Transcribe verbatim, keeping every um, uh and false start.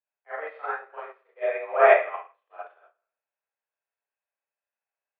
Every sign points to getting away.